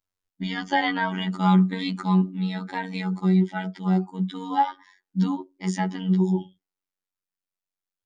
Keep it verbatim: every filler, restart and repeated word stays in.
Bihotzaren aurreko aurpegiko miokardioko infartu akutua du esaten dugu.